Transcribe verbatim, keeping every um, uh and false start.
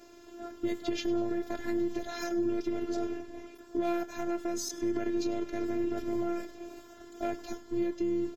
یک کشور فرهنگی در هر ولایتی برگزار و هدف از برگزار کردن برنامه و تقویت